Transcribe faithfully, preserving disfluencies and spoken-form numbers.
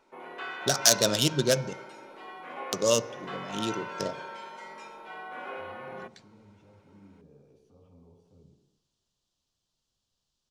لأ جماهير بجد، درجات وجماهير وبتاع.